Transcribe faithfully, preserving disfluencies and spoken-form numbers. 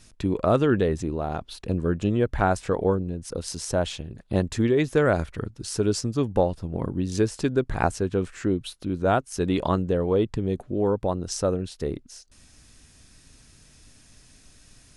Two other days elapsed, and Virginia passed her ordinance of secession, and two days thereafter the citizens of Baltimore resisted the passage of troops through that city on their way to make war upon the Southern states.